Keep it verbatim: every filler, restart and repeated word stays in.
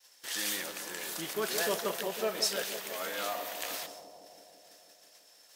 I ko će to to popravi sve? Pa ja.